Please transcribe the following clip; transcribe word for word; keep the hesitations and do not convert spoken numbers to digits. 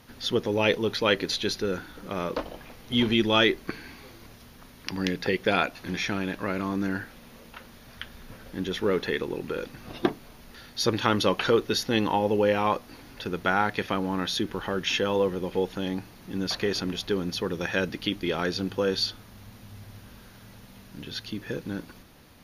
This is what the light looks like. It's just a uh, U V light. We're going to take that and shine it right on there and just rotate a little bit. Sometimes I'll coat this thing all the way out to the back if I want a super hard shell over the whole thing. In this case, I'm just doing sort of the head to keep the eyes in place. And just keep hitting it.